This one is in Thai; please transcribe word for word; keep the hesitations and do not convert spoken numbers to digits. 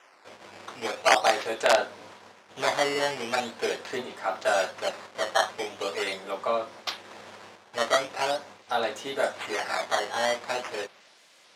เดี๋ยวต่อไปเธอจะไม่ให้เรื่องนี้มันเกิดขึ้นอีกครับจะจะจะปรับปรุงตัวเองแล้วก็แล้วก็ถ้าอะไรที่แบบเสียหายไปให้ให้เธอ